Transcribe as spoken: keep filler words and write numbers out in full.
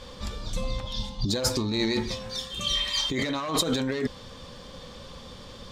Just leave it. You can also generate